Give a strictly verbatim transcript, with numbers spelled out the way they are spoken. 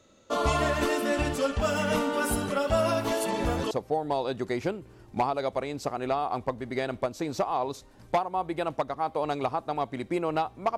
Sa formal education, mahalaga pa rin sa kanila ang pagbibigay ng pansin sa A L S para mabigyan ng pagkakataon ng lahat ng mga Pilipino na